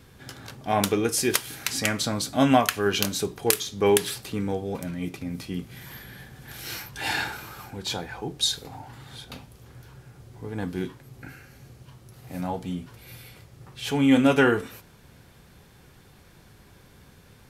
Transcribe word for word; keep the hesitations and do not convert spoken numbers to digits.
Um, but let's see if Samsung's unlocked version supports both T-Mobile and A T and T, which I hope so. So we're gonna boot, and I'll be showing you another